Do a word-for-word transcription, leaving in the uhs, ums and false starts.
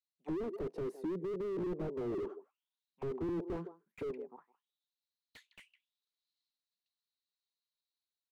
nke kachasị ibe niile nọ n'ụwa ma bụrụkwa Jumia.